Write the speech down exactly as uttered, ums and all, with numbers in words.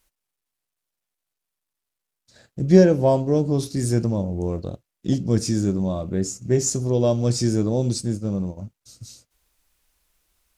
Bir ara Van Bronckhorst'u izledim ama bu arada. İlk maçı izledim abi. beş sıfır olan maçı izledim. Onun dışında izlemedim ama.